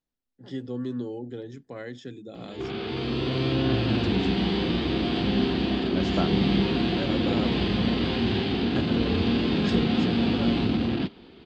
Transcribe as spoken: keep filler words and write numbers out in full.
que dominou grande parte ali da Ásia. Entendi. Mas tá. Era bravo.